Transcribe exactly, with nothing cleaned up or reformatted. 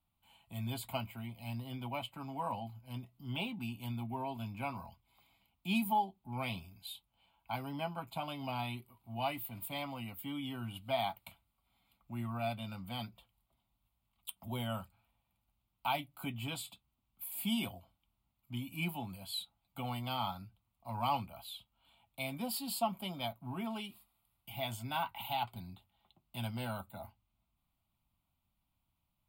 in this country and in the Western world, and maybe in the world in general. Evil reigns. I remember telling my wife and family a few years back, we were at an event where I could just feel the evilness going on around us. And this is something that really has not happened in America